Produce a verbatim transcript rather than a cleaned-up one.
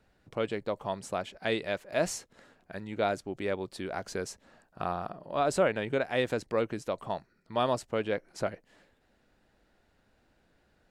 project.com slash AFS, and you guys will be able to access, uh, well, sorry, no, you go to A F S brokers dot com. My Muscle Project, sorry.